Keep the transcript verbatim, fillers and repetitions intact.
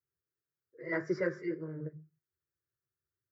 É, assistir a segunda.